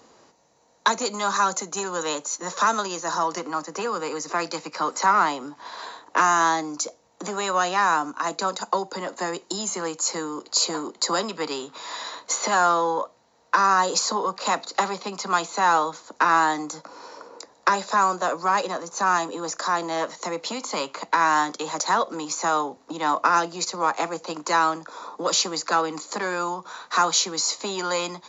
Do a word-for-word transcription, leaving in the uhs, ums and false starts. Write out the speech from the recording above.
I didn't know how to deal with it. The family as a whole didn't know how to deal with it. It was a very difficult time. And the way I am, I don't open up very easily to to, to anybody. So I sort of kept everything to myself, and I found that writing at the time, it was kind of therapeutic and it had helped me. So, you know, I used to write everything down, what she was going through, how she was feeling,